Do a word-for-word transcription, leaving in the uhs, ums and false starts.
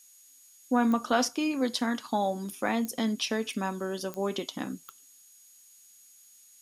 When McCluskey returned home, friends and church members avoided him.